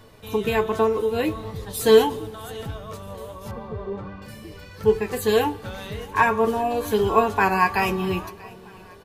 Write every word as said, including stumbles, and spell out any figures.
không kêu bắt đầu mọi người sướng một cái cái sướng à bọn nó sướng ôm para cái như